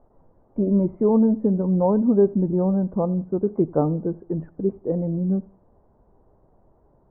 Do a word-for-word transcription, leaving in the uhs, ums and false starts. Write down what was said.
Die Emissionen sind um neunhundert Millionen Tonnen zurückgegangen, das entspricht einem Minus